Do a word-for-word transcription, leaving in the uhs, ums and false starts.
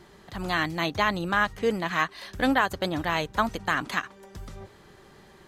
ทำงานในด้านนี้มากขึ้นนะคะเรื่องราวจะเป็นอย่างไรต้องติดตามค่ะ